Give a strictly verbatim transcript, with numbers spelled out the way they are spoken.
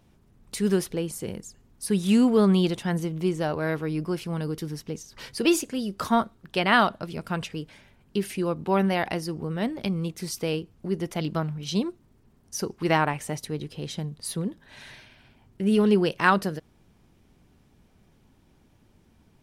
to those places. So you will need a transit visa wherever you go if you want to go to those places. So basically, you can't get out of your country if you are born there as a woman and need to stay with the Taliban regime, so without access to education soon. The only way out of the